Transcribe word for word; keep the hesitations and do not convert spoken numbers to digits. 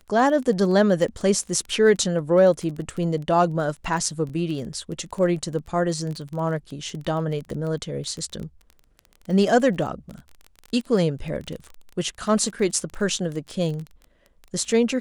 glad of the dilemma that placed this Puritan of royalty between the dogma of passive obedience, which according to the partisans of monarchy should dominate the military system, and the other dogma, equally imperative, which consecrates the person of the king, the stranger